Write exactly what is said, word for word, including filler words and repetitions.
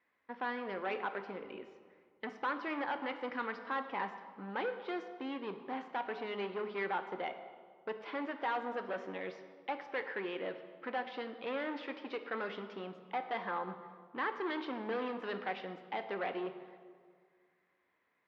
Finding the right opportunities. And sponsoring the Up Next in Commerce podcast might just be the best opportunity you'll hear about today. With tens of thousands of listeners, expert creative, production, and strategic promotion teams at the helm, not to mention millions of impressions at the ready,